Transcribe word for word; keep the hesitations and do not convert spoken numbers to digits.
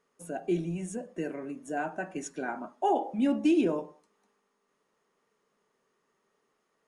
Elise terrorizzata che esclama: "Oh, mio Dio!